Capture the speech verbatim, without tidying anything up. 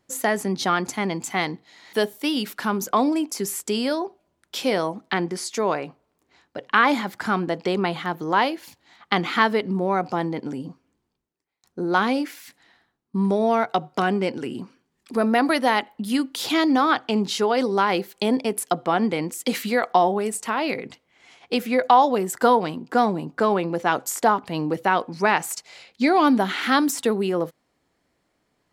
It says in John ten and ten, "The thief comes only to steal, kill, and destroy. But I have come that they may have life and have it more abundantly." Life more abundantly. Remember that you cannot enjoy life in its abundance if you're always tired. If you're always going, going, going without stopping, without rest, you're on the hamster wheel of